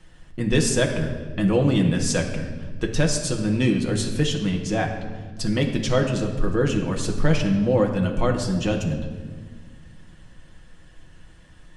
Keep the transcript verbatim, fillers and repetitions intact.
In this sector, and only in this sector, the tests of the news are sufficiently exact to make the charges of perversion or suppression more than a partisan judgment.